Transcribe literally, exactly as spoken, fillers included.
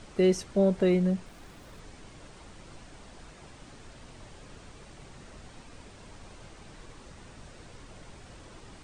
ter esse ponto aí, né?